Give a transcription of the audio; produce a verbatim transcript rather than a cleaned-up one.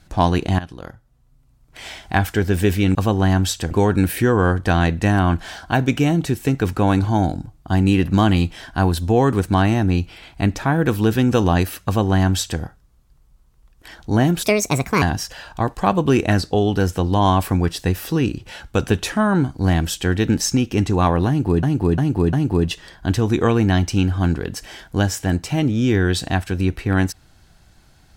Polly Adler. After the Vivian of a Lamster, Gordon Fuhrer died down, I began to think of going home. I needed money, I was bored with Miami, and tired of living the life of a Lamster. Lamsters as a class are probably as old as the law from which they flee, but the term Lamster didn't sneak into our language, language, language, language until the early nineteen hundreds, less than ten years after the appearance